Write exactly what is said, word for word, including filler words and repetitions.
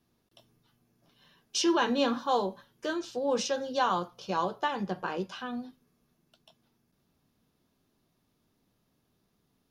吃完面后，跟服务生要调淡的白汤。